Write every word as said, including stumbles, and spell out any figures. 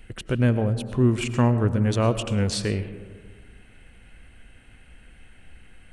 Its benevolence proved stronger than his obstinacy.